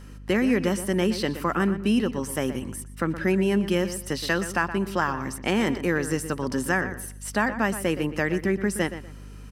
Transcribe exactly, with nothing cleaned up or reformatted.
They're your destination for unbeatable savings, from premium gifts to show-stopping flowers and irresistible desserts. Start by saving thirty-three percent